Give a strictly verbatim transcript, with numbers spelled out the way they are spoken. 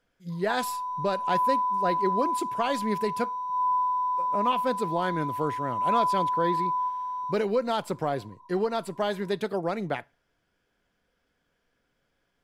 Yes, but I think like it wouldn't surprise me if they took an offensive lineman in the first round. I know that sounds crazy, but it would not surprise me. It would not surprise me if they took a running back.